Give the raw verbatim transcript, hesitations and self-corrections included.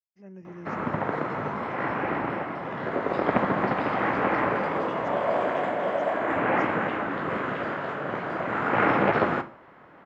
الذي لا